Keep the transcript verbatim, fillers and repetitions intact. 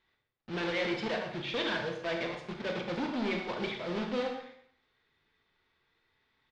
meine Realität einfach viel schöner ist, weil ich einfach das Gefühl habe, ich versuche ein Leben und ich versuche,